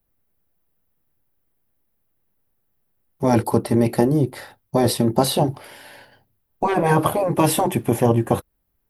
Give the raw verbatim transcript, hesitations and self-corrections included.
Ouais, le côté mécanique. Ouais, c'est une passion. Ouais, mais après une passion, tu peux faire du kart.